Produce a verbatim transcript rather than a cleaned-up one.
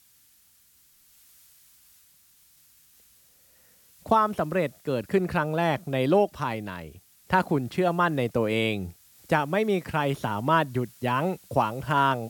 ความสำเร็จเกิดขึ้นครั้งแรกในโลกภายในถ้าคุณเชื่อมั่นในตัวเองจะไม่มีใครสามารถหยุดยั้งขวางทาง